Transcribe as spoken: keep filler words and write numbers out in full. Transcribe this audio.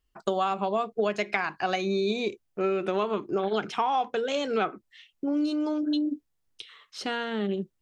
ตัวเพราะว่ากลัวจะกัดอะไรงี้เออแต่ว่าแบบน้องอะชอบไปเล่นแบบงุ้งงิ้งๆใช่